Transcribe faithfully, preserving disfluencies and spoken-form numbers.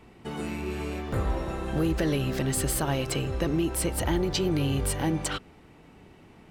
We believe in a society that meets its energy needs and time.